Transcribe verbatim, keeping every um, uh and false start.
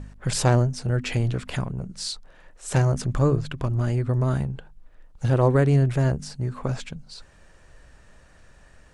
her silence and her change of countenance, silence imposed upon my eager mind, that had already in advance new questions.